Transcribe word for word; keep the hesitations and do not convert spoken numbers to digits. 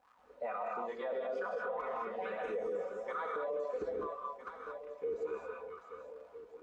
And I'll see you again next show. Thank you. Good night, folks. Good night.